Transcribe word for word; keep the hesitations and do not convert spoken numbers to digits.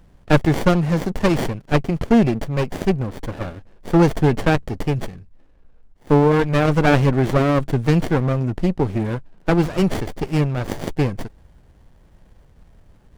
After some hesitation, I concluded to make signals to her, so as to attract attention. For, now that I had resolved to venture among the people here, I was anxious to end my suspense.